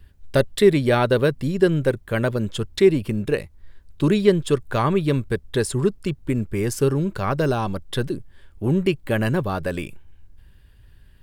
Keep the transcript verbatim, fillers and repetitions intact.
தற்றெரி யாதவ தீதந்தற் கணவஞ் சொற்றெரிகின்ற துரியஞ்சொற் காமியம் பெற்ற சுழுத்திப்பின் பேசறுங் காதலா மற்றது உண்டிக் கனநன வாதலே.